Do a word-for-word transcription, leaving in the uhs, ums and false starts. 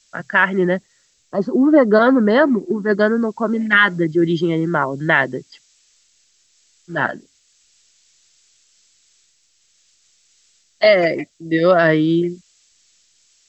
a carne, né? Mas o vegano mesmo, o vegano não come nada de origem animal, nada, tipo, nada. É, entendeu? Aí